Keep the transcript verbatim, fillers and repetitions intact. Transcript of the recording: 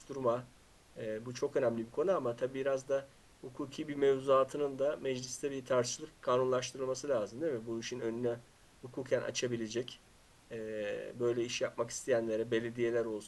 durma. E, bu çok önemli bir konu ama tabii biraz da hukuki bir mevzuatının da mecliste bir tartışılıp kanunlaştırılması lazım değil mi? Bu işin önüne hukuken açabilecek, e, böyle iş yapmak isteyenlere, belediyeler olsun,